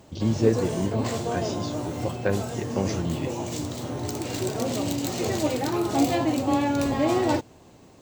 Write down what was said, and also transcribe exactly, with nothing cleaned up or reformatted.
Il lisait des livres, assis sous le portail qui enjolivait.